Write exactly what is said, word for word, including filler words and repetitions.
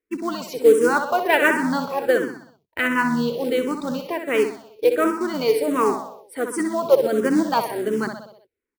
पलिसिखौ जोबोद रागा जोंनो ओंखारदों। आं आंनि उन्दै गथ'नि थाखाय एकाउन्ट खुलिनाय समाव साबसिन मदद मोनगोन होनना सानदोंमोन।